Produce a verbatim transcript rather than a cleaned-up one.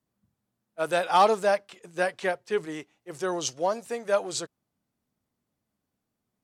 Uh, that out of that, that captivity, if there was one thing that was